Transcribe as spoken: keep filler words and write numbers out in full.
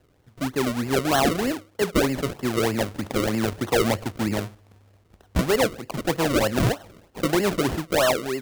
titoli di giornali e poi inizio a scrivere un articolo, un articolo mattutino. Ovvero che potremmo, sebbene sollecitare